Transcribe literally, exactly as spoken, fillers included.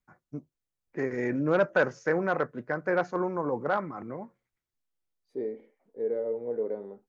que no era per se una replicante, era solo un holograma, ¿no? Sí, era un holograma.